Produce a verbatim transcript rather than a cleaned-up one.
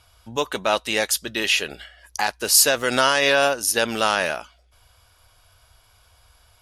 Book about the expedition, At the Severnaya Zemlya.